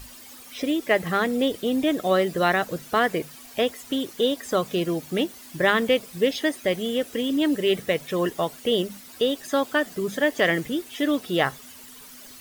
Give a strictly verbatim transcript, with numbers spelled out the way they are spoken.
श्री प्रधान ने Indian oil द्वारा उत्पादित एक्स पी एक सौ के रूप में ब्रांडेड विश्व स्तरीय प्रीमियम ग्रेड पेट्रोल ऑक्टेन एक सौ का दूसरा चरण भी शुरू किया।